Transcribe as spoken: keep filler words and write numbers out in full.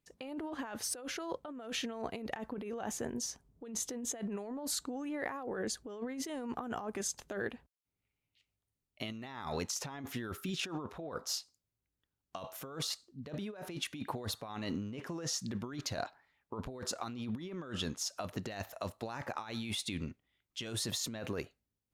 And we'll have social, emotional, and equity lessons. Winston said normal school year hours will resume on August third. And now it's time for your feature reports. Up first, W F H B correspondent Nicholas DeBrita reports on the reemergence of the death of Black I U student Joseph Smedley.